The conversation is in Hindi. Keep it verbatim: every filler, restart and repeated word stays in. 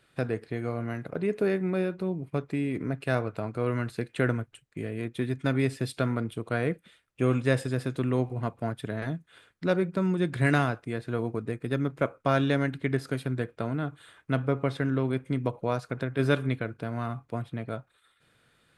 क्या देख रही है गवर्नमेंट। और ये तो एक, मुझे तो बहुत ही, मैं क्या बताऊं, गवर्नमेंट से एक चिढ़ मच चुकी है। ये जो जितना भी ये सिस्टम बन चुका है एक, जो जैसे जैसे तो लोग वहां पहुंच रहे हैं, मतलब एकदम मुझे घृणा आती है ऐसे लोगों को देख के। जब मैं पार्लियामेंट की डिस्कशन देखता हूँ ना, नब्बे परसेंट लोग इतनी बकवास करते हैं, डिजर्व नहीं करते हैं वहां पहुंचने का।